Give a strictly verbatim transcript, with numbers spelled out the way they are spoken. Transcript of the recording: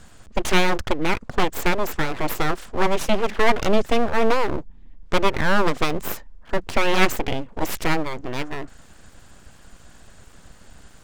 The child could not quite satisfy herself whether she had heard anything or no, but at all events, her curiosity was stronger than ever.